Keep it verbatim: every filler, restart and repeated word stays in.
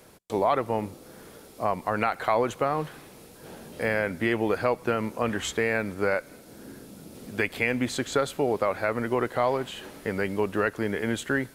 A lot of them um, are not college bound, and be able to help them understand that they can be successful without having to go to college, and they can go directly into industry.